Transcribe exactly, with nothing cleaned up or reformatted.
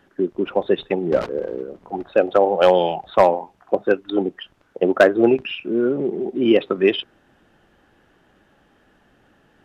que, que os conselhos têm melhor. Como dissemos, é um, é um, são concertos únicos, em locais únicos, e esta vez